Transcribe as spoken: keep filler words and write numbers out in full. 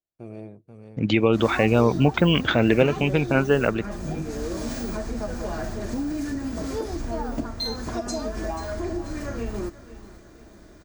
تمام تمام. دي برضو حاجة ممكن خلي بالك، ممكن تنزل الابليكيشن.